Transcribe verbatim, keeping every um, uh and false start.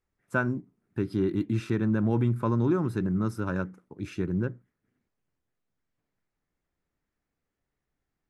Sen peki iş yerinde mobbing falan oluyor mu senin? Nasıl hayat iş yerinde?